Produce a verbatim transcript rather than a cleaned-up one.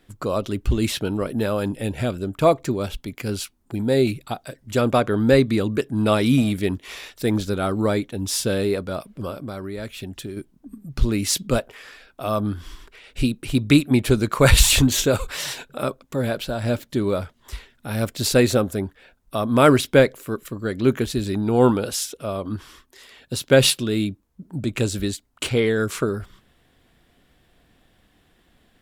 godly policemen right now and, and have them talk to us, because we may, uh, John Piper may be a bit naive in things that I write and say about my, my reaction to police, but um, he he beat me to the question, so uh, perhaps I have to uh, I have to say something. Uh, my respect for, for Greg Lucas is enormous, um, especially because of his care for